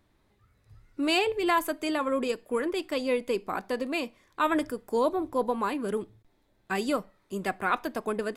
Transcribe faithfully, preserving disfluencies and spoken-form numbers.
மேல் விலாசத்தில் அவளுடைய குழந்தை கையெழுத்தை பார்த்ததுமே அவனுக்கு கோபம் கோபமாய் வரும். ஐயோ, இந்த பிராப்தத்தை கொண்டு வந்து